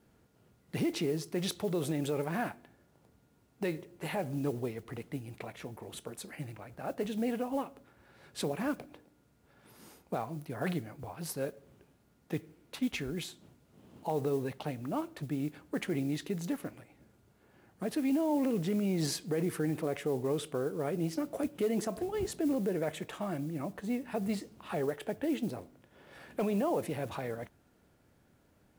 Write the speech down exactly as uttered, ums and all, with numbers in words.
The hitch is they just pulled those names out of a hat. They, they have no way of predicting intellectual growth spurts or anything like that. They just made it all up. So what happened? Well, the argument was that the teachers, although they claimed not to be, were treating these kids differently. Right? So if you know little Jimmy's ready for an intellectual growth spurt, right, and he's not quite getting something, well, you spend a little bit of extra time, you know, because you have these higher expectations of it. And we know if you have higher expectations,